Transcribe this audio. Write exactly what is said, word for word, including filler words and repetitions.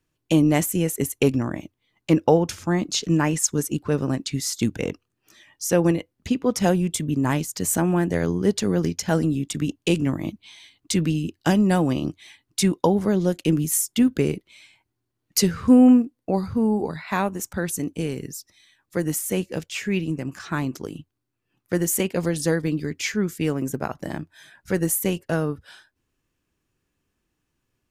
and nescius is ignorant. In Old French, nice was equivalent to stupid. So when it, people tell you to be nice to someone, they're literally telling you to be ignorant, to be unknowing, to overlook and be stupid to whom or who or how this person is for the sake of treating them kindly, for the sake of reserving your true feelings about them, for the sake of